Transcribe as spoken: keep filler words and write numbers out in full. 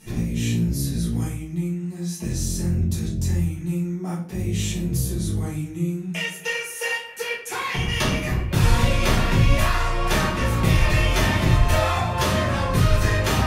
Patience is waning. Is this entertaining? My patience is waning. Is this entertaining?